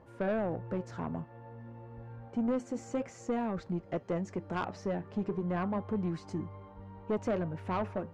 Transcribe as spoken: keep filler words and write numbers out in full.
fyrre år bag tremmer. De næste seks særafsnit af Danske Drabssager kigger vi nærmere på livstid. Jeg taler med fagfolk